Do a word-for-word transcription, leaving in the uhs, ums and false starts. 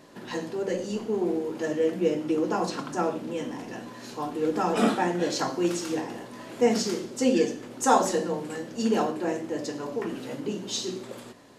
很多的医护的人员流到长照里面来了，哦，流到一般的小规机来了，但是这也造成了我们医疗端的整个护理人力是